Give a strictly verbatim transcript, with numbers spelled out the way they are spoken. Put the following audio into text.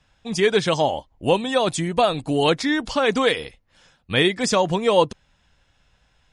春节的时候，我们要举办果汁派对，每个小朋友